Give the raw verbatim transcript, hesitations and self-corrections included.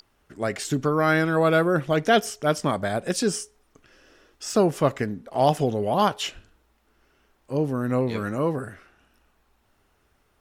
like Super Ryan or whatever. Like that's that's not bad. It's just so fucking awful to watch over and over yep. and over.